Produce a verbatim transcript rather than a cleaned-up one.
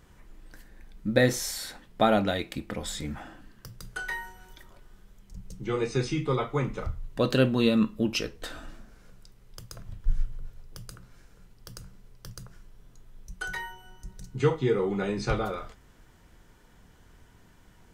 Bez paradajky, prosím. Yo necesito la cuenta. Potrebujem účet. Yo quiero una ensalada.